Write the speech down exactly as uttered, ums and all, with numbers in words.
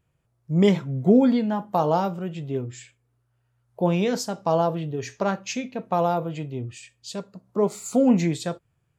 Mergulhe na palavra de Deus. Conheça a palavra de Deus. Pratique a palavra de Deus. Se aprofunde, se